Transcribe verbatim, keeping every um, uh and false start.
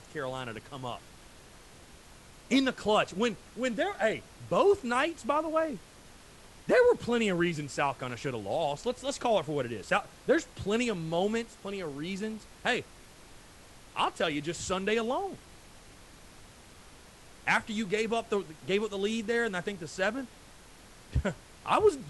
Carolina to come up in the clutch. When when they're hey, both nights, by the way, there were plenty of reasons South Carolina should have lost. Let's let's call it for what it is. South, there's plenty of moments, plenty of reasons. Hey, I'll tell you, just Sunday alone. After you gave up the gave up the lead there, and I think the seventh, I was